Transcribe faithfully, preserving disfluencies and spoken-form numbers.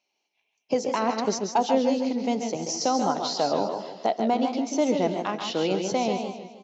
His act was utterly convincing, so much so that many considered him actually insane.